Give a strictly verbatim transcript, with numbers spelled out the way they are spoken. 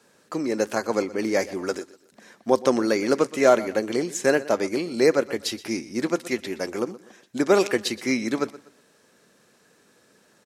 என்ற தகவல் வெளியாகியுள்ளது. மொத்தமுள்ள எழுபத்தி ஆறு இடங்களில் செனட் அவையில் லேபர் கட்சிக்கு இருபத்தி எட்டு இடங்களும் லிபரல் கட்சிக்கு இருபத்தி